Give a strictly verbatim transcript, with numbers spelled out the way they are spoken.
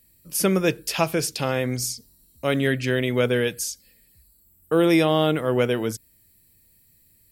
some of the toughest times on your journey, whether it's early on or whether it was